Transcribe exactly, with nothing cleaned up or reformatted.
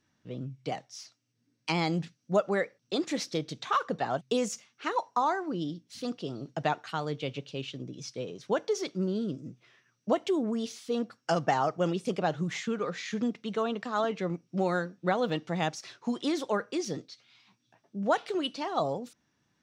debts. And what we're interested to talk about is how are we thinking about college education these days? What does it mean? What do we think about when we think about who should or shouldn't be going to college, or more relevant, perhaps, who is or isn't? What can we tell